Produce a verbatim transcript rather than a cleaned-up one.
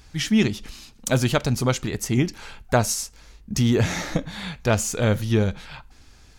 Wie schwierig. Also ich habe dann zum Beispiel erzählt, dass, die, dass äh, wir